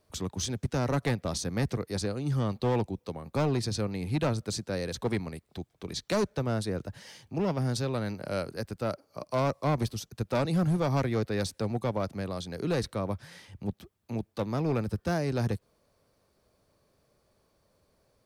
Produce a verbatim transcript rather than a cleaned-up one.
kun sinne pitää rakentaa se metro ja se on ihan tolkuttoman kallis ja se on niin hidas, että sitä ei edes kovin moni tulisi käyttämään sieltä. Mulla on vähän sellainen että tämä aavistus, että tämä on ihan hyvä harjoita ja sitten on mukavaa, että meillä on sinne yleiskaava, mutta, mutta mä luulen, että tämä ei lähde